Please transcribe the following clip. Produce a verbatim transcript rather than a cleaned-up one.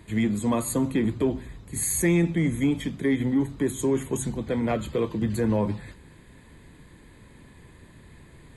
vidas, uma ação que evitou que cento e vinte e três mil pessoas fossem contaminadas pela covid dezenove.